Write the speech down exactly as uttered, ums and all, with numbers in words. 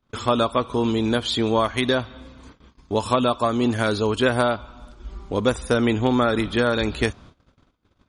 خلقكم من نفس واحدة وخلق منها زوجها وبث منهما رجالا كثيرا